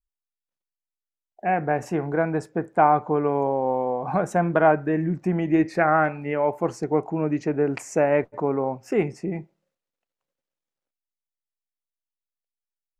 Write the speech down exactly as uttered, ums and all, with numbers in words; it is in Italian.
Eh beh sì, un grande spettacolo, sembra degli ultimi dieci anni o forse qualcuno dice del secolo. Sì, sì.